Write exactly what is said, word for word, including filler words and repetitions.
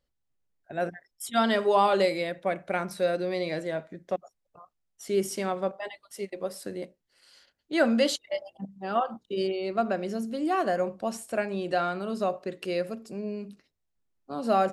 La tradizione vuole che poi il pranzo della domenica sia piuttosto... Sì, sì, ma va bene così, ti posso dire. Io invece eh, oggi, vabbè, mi sono svegliata, ero un po' stranita, non lo so perché, forse, mm, non lo so,